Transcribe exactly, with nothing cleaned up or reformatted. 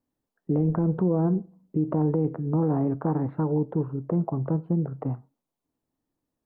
Lehen kantuan, bi taldeek nola elkar ezagutu zuten kontatzen dute.